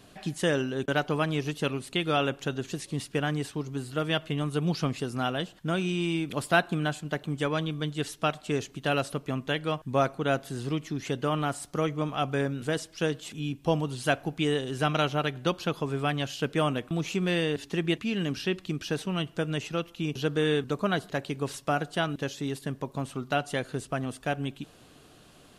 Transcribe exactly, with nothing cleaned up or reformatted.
Taki cel, ratowanie życia ludzkiego, ale przede wszystkim wspieranie służby zdrowia, pieniądze muszą się znaleźć. No i ostatnim naszym takim działaniem będzie wsparcie Szpitala sto piątego, bo akurat zwrócił się do nas z prośbą, aby wesprzeć i pomóc w zakupie zamrażarek do przechowywania szczepionek. Musimy w trybie pilnym, szybkim przesunąć pewne środki, żeby dokonać takiego wsparcia. Też jestem po konsultacjach z panią skarbnik.